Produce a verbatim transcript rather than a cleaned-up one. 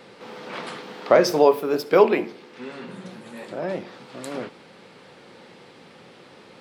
Praise the Lord for this building. Mm. Hey.